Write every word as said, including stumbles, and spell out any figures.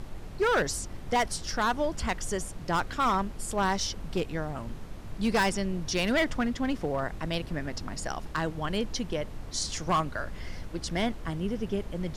yours. That's travel texas dot com slash get your own. You guys, in January of twenty twenty-four, I made a commitment to myself. I wanted to get stronger, which meant I needed to get in the